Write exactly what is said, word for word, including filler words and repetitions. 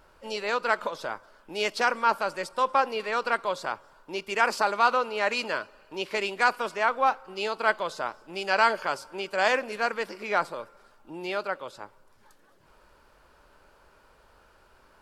ni de otra cosa, ni echar mazas de estopa, ni de otra cosa, ni tirar salvado, ni harina, ni jeringazos de agua, ni otra cosa, ni naranjas, ni traer, ni dar vecijazos, ni otra cosa.